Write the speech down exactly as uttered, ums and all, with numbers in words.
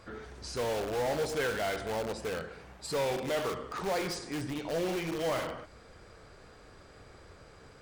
So we're almost there, guys. We're almost there. So remember, Christ is the only one